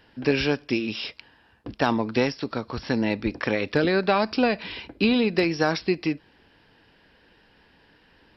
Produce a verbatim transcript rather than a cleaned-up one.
držati ih tamo gdje su kako se ne bi kretali odatle ili da ih zaštiti